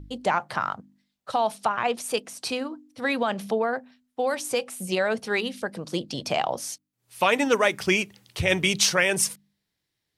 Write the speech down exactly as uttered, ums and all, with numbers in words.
dot com. Call five six two, three one four, four six zero three for complete details. Finding the right cleat can be trans.